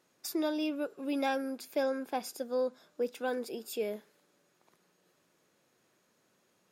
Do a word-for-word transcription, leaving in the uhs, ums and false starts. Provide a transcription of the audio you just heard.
Internationally re- renowned film festival which runs each year.